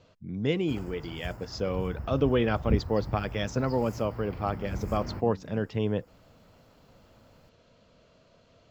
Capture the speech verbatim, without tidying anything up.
mini witty episode of the Witty Not Funny Sports Podcast, the number one self-rated podcast about sports entertainment.